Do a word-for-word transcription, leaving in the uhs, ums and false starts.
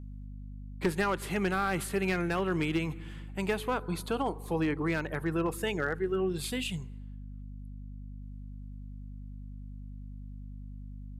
Because now it's him and I sitting at an elder meeting, and guess what? We still don't fully agree on every little thing or every little decision.